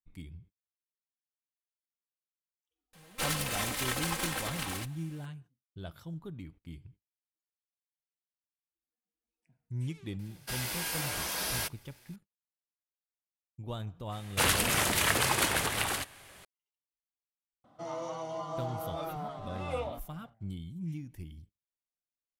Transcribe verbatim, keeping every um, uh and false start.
kiện. Tâm đại từ bi trong quả địa Như Lai là không có điều kiện. Nhất định không có phân biệt, không có chấp trước. Hoàn toàn là trong Phật Pháp gọi là Pháp nhĩ như thị.